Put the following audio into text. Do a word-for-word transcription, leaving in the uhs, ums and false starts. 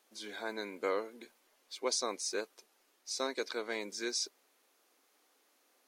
du Hahnenberg, soixante-sept, cent quatre-vingt-dix